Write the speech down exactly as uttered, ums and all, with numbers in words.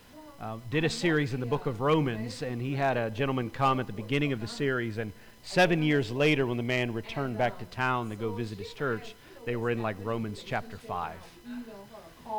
uh, did a series in the book of Romans, and he had a gentleman come at the beginning of the series, and seven years later when the man returned back to town to go visit his church, they were in like Romans chapter five.